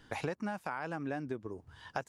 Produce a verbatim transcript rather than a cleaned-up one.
رحلتنا في عالم لاند برو